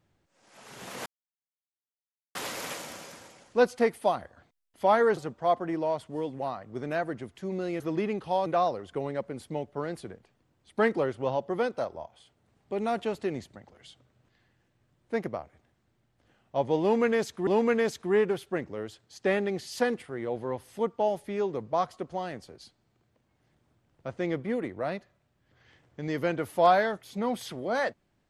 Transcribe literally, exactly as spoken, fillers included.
Let's take fire. Fire is a property loss worldwide, with an average of two million dollars, the leading cause of dollars going up in smoke per incident. Sprinklers will help prevent that loss, but not just any sprinklers. Think about it. A voluminous, luminous grid of sprinklers standing sentry over a football field of boxed appliances. A thing of beauty, right? In the event of fire, it's no sweat.